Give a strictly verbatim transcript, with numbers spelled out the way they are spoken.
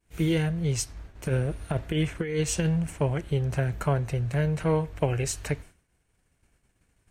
B M is the abbreviation for Intercontinental Ballistic.